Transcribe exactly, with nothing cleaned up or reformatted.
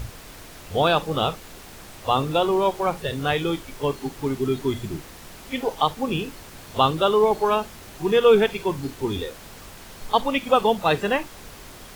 মই আপোনাক বাংগালোৰৰ পৰা চেন্নাইলৈ টিকট বুক কৰিবলৈ কৈছিলোঁ, কিন্তু আপুনি বাংগালোৰৰ পৰা পুনেলৈহে টিকট বুক কৰিলে। আপুনি কিবা গম পাইছেনে?